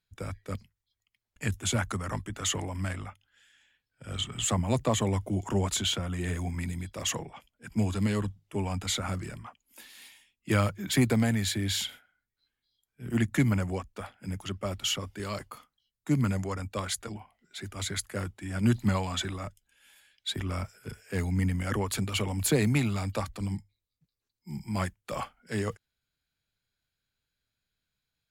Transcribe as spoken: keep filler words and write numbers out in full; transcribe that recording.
että, että sähköveron pitäisi olla meillä samalla tasolla kuin Ruotsissa, eli E U-minimitasolla. Et muuten me joudut, tullaan tässä häviämään. Ja siitä meni siis yli kymmenen vuotta ennen kuin se päätös saatiin aikaan. Kymmenen vuoden taistelu siitä asiasta käytiin ja nyt me ollaan sillä, sillä E U-minimi- ja Ruotsin tasolla, mutta se ei millään tahtonut maittaa. Ei ole